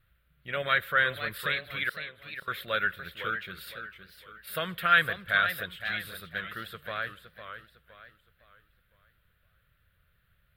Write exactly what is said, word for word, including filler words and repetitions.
You know, my friends, when Saint Peter's first letter to the churches, some time had passed since Jesus had been crucified.